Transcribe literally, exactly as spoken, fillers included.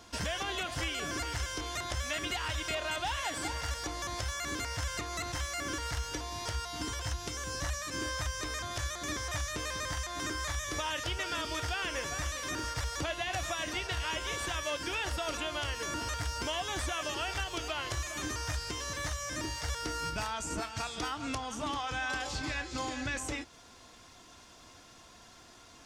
به من لطفی نمیده علی به روش. فردین محمود بن پدر فردین علی شوا دو هزار جمن مال شوا های محمود بن. دست قلم نازارش یه نومسی